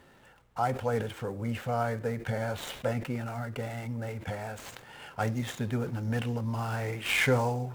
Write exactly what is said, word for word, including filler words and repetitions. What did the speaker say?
I played it for We Five, they passed. Spanky and Our Gang, they passed. I used to do it in the middle of my show,